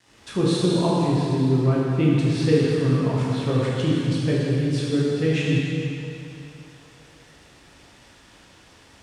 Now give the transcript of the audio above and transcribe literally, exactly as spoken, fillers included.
It was so obviously the right thing to say for an officer of Chief Inspector Heat's reputation.